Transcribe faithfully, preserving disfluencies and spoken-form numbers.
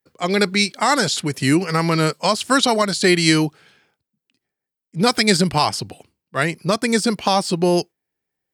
I'm going to be honest with you, and I'm going to also, first I want to say to you, nothing is impossible, right? Nothing is impossible